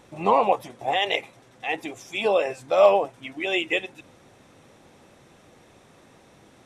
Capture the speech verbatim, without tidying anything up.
normal to panic and to feel as though he really didn't